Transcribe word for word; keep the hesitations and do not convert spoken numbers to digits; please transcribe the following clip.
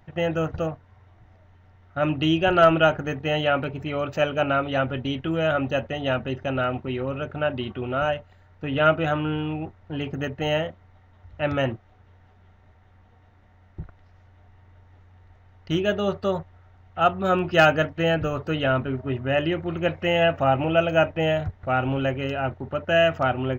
कहते हैं दोस्तों, हम डी का नाम रख देते हैं, यहाँ पे किसी और सेल का नाम, यहाँ पे डी टू है, हम चाहते हैं यहाँ पे इसका नाम कोई और रखना, डी टू ना आए, तो यहाँ पे हम लिख देते हैं एम एन। ठीक है दोस्तों, अब हम क्या करते हैं दोस्तों, यहाँ पे कुछ वैल्यू पुट करते हैं, फार्मूला लगाते हैं। फार्मूला के आपको पता है, फार्मूला